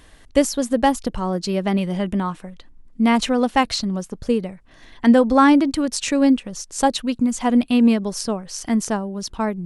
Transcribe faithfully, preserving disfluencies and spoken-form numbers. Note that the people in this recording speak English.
This was the best apology of any that had been offered. Natural affection was the pleader, and though blinded to its true interest, such weakness had an amiable source, and so was pardon.